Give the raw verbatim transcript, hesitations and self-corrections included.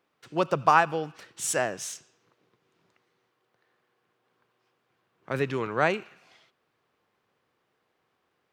what the Bible says. Are they doing right?